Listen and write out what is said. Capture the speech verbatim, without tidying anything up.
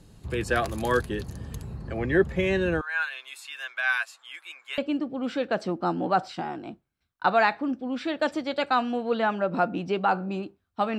it's out in the market. And when you're panning around and you see them bass, you can get কিন্তু পুরুষের কাছেও কাম্য বাদশায়নে। আবার এখন পুরুষের কাছে যেটা কাম্য বলে আমরা ভাবি যে বাগবি হবেন